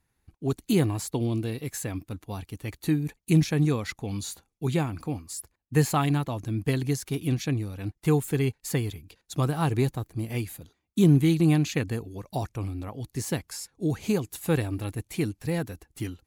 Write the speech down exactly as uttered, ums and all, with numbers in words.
och ett enastående exempel på arkitektur, ingenjörskonst och järnkonst, designat av den belgiske ingenjören Théophile Seyrig som hade arbetat med Eiffel. Invigningen skedde år artonhundraåttiosex och helt förändrade tillträdet till